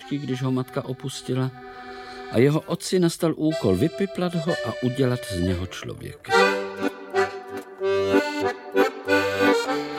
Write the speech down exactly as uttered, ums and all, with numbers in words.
když ho matka opustila, a jeho otci nastal úkol vypiplat ho a udělat z něho člověka.